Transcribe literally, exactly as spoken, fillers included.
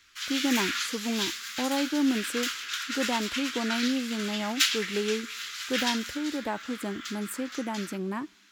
थि गोनां सुबुङा अरायबो मोनसे गोदान थै गनायनि जेंनायाव गोग्लैयै गोदान थै रोदाफोरजों मोनसे गोदान जेंना